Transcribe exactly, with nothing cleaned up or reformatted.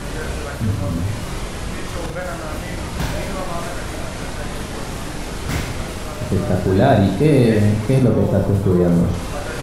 Espectacular. ¿Y qué, qué es lo que estás estudiando?